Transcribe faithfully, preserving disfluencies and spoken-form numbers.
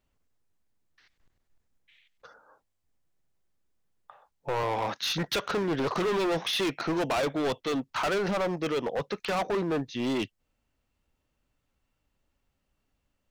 와, 진짜 큰일이다. 그러면 혹시 그거 말고 어떤 다른 사람들은 어떻게 하고 있는지